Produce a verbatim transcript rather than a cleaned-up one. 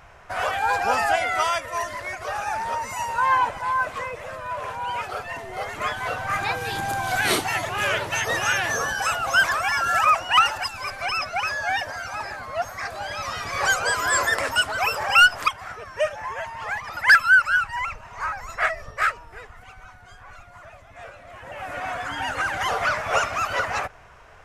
We'll say five, four, three, two, one. Five, four, three, two,